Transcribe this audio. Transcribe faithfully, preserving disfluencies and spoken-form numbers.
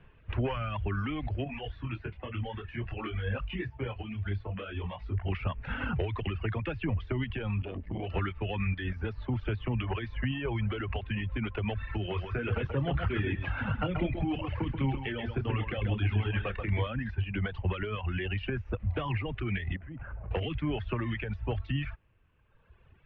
Toire, le gros morceau de cette fin de mandature pour le maire qui espère renouveler son bail en mars prochain. Record de fréquentation ce week-end pour le forum des associations de Bressuire, une belle opportunité notamment pour celles récemment créées. Un concours photo est lancé dans le cadre des Journées du patrimoine. Il s'agit de mettre en valeur les richesses d'Argentonnay. Et puis, retour sur le week-end sportif.